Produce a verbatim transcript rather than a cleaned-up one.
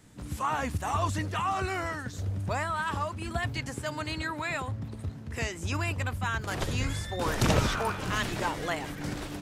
Five thousand dollars! Well, I hope you left it to someone in your will. Cause you ain't gonna find much use for it in the short time you got left.